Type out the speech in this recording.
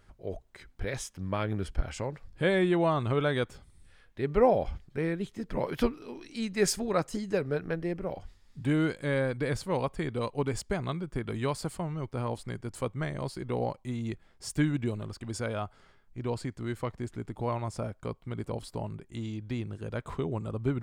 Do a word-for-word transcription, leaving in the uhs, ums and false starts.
och präst Magnus Persson. Hej Johan, hur är läget? Det är bra, det är riktigt bra. I det svåra tider, men, men det är bra. Du, eh, det är svåra tider och det är spännande tider. Jag ser fram emot det här avsnittet för att med oss idag i studion, eller ska vi säga, idag sitter vi faktiskt lite coronasäkert med lite avstånd i din redaktion eller bud.